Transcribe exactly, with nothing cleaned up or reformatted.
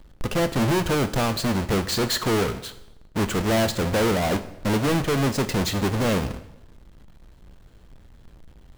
The captain here told Topsy to take six cords, which would last till daylight, and again turned his attention to the game.